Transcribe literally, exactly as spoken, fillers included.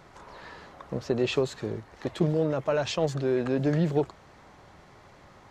Donc c'est des choses que, que tout le monde n'a pas la chance de, de, de vivre au